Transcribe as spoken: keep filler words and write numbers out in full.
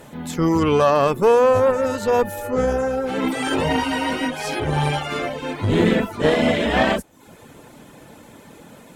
Two lovers are friends if they ask.